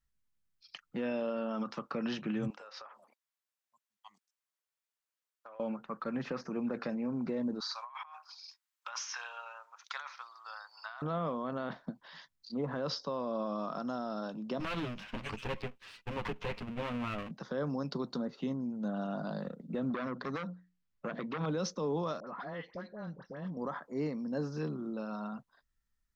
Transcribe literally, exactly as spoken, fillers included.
يا ما تفكرنيش باليوم ده، صح. اه ما تفكرنيش يا اسطى، اليوم ده كان يوم جامد الصراحة. بس آه، المشكلة في ال- ان انا وانا ميها يا اسطى، انا الجمل كنت راكب، لما كنت راكب الجمل مع انت فاهم، وانتوا كنتوا ماشيين آه، جنبي يعني وكده. راح الجمل يا اسطى وهو راح قاعد فجأة، انت فاهم، وراح ايه منزل